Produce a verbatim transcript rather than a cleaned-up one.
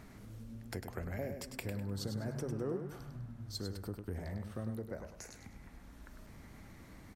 The grenade came with a metal loop, so it could be hung from the belt.